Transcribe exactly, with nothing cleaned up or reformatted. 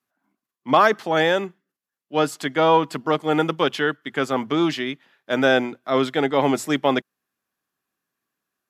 My plan was to go to Brooklyn and the Butcher because I'm bougie, and then I was going to go home and sleep on the